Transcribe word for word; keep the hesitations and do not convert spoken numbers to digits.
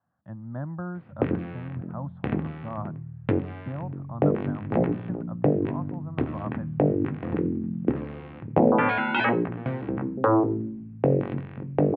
and members of the same household of God, built on the foundation of the apostles and the prophets.